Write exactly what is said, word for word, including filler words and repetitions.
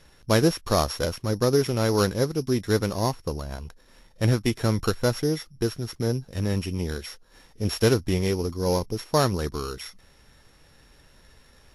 By this process, my brothers and I were inevitably driven off the land and have become professors, businessmen, and engineers, instead of being able to grow up as farm laborers.